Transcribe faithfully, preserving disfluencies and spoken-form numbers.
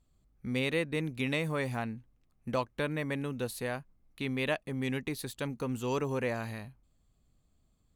ਮੇਰੇ ਦਿਨ ਗਿਣੇ ਹੋਏ ਹਨ। ਡਾਕਟਰ ਨੇ ਮੈਨੂੰ ਦੱਸਿਆ ਕਿ ਮੇਰਾ ਇਮਿਊਨਿਟੀ ਸਿਸਟਮ ਕਮਜ਼ੋਰ ਹੋ ਰਿਹਾ ਹੈ।